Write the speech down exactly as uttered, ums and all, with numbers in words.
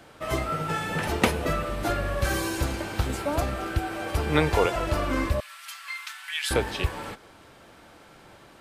何これ？ビールサッチ。